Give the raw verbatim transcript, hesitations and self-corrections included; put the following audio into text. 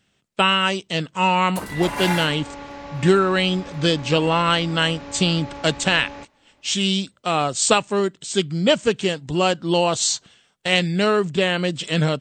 thigh and arm with the knife during the July nineteenth attack. She uh, suffered significant blood loss and nerve damage in her